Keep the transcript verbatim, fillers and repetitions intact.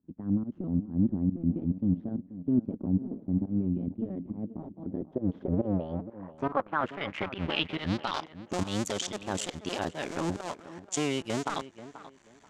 大猫熊团团圆圆晋升，并且公布团团圆圆第二胎宝宝的正式命名。经过票选确定为元宝，乳名则是票选第二的蓉蓉。至于元宝